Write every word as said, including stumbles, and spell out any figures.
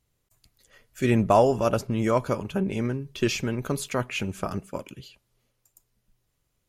Für den Bau war das New Yorker Unternehmen Tishman Construction verantwortlich.